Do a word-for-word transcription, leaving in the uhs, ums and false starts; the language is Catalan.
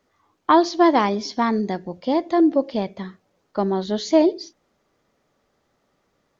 Els badalls van de boqueta en boqueta, com els ocells.